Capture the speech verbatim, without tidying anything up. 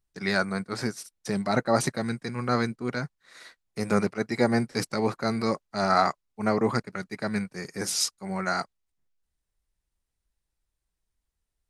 realidad, ¿no? Entonces se embarca básicamente en una aventura en donde prácticamente está buscando a una bruja que prácticamente es como la